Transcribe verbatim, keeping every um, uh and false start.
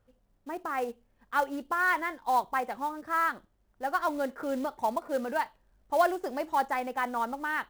ไม่ไปเอาอีป้านั่นออกไปจากห้องข้างๆแล้วก็เอาเงินคืนของเมื่อคืนมาด้วยเพราะว่ารู้สึกไม่พอใจในการนอนมาก